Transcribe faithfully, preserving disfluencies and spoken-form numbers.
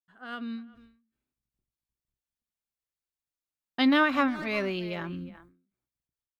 Um, I know I haven't really um